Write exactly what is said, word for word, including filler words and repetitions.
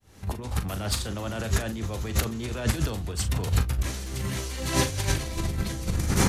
Manasa na wanarakan iba po itong ni Radyo Don Bosco.